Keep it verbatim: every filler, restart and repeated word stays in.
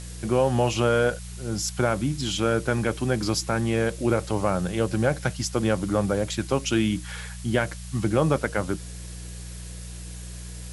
może sprawić, że ten gatunek zostanie uratowany. I o tym, jak ta historia wygląda, jak się toczy i jak wygląda taka wyprawa,